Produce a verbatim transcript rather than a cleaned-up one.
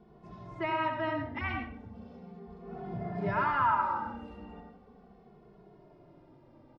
seven, eight. Yeah.